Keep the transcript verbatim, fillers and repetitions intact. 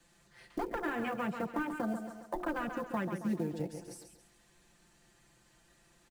Ne kadar yavaş yaparsanız o kadar çok faydasını göreceksiniz.